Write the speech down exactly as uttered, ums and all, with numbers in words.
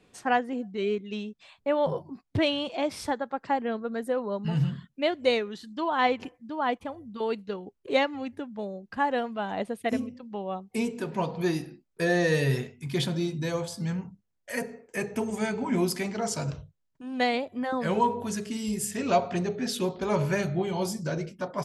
frases dele. Eu, Pen é chata pra caramba, mas eu amo. Uhum. Meu Deus, Dwight, Dwight é um doido. E é muito bom. Caramba, essa série é E- muito boa. Então, pronto, vê, é, em questão de The Office mesmo, é, é tão vergonhoso que é engraçado. Né? É Não. uma coisa que, sei lá, prende a pessoa pela vergonhosidade que tá